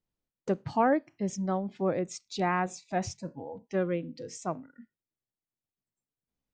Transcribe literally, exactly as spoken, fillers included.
The park is known for its jazz festival during the summer.